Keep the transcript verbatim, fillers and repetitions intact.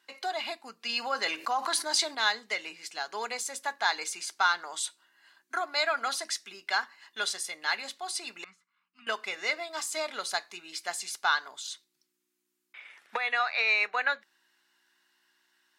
Director ejecutivo del Caucus Nacional de Legisladores Estatales Hispanos. Romero nos explica los escenarios posibles y lo que deben hacer los activistas hispanos. Bueno, eh, bueno,